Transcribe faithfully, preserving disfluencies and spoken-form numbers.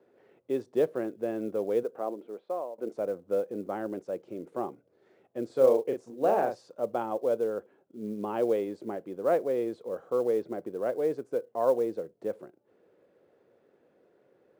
is different than the way that problems were solved inside of the environments I came from. And so it's less about whether my ways might be the right ways or her ways might be the right ways. It's that our ways are different.